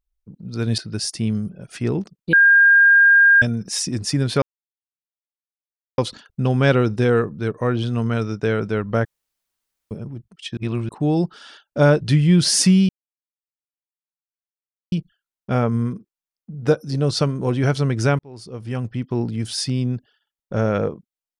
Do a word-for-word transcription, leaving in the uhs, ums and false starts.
dan is er de steam field. Ja. En, en zien themselves no matter their their origin, no matter their their back, which is really cool. Uh, do you see um, that you know some, or do you have some examples of young people you've seen uh,